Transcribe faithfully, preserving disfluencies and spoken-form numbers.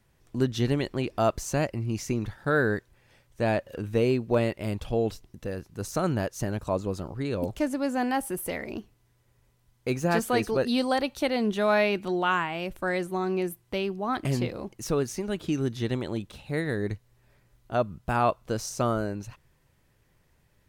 legitimately upset and he seemed hurt that they went and told the the son that Santa Claus wasn't real. Because it was unnecessary. Exactly. Just like but, you let a kid enjoy the lie for as long as they want to. So it seemed like he legitimately cared about the son's.